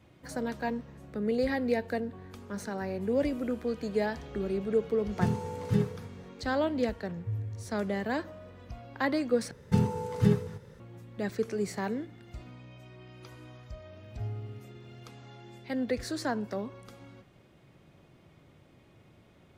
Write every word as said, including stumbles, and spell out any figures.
Laksanakan pemilihan diaken masa layan dua ribu dua puluh tiga sampai dua ribu dua puluh empat. Calon diaken: Saudara Ade Gosa, David Lisan, Hendrik Susanto,